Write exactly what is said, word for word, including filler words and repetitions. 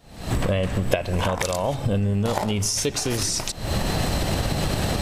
And that didn't help at all. And then that needs sixes.